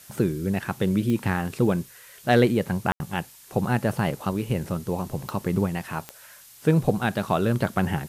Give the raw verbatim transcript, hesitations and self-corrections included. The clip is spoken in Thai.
สื่อนะครับเป็นวิธีการส่วนรายละเอียดต่างๆอาจผมอาจจะใส่ความคิดเห็นส่วนตัวของผมเข้าไปด้วยนะครับซึ่งผมอาจจะขอเริ่มจากปัญหา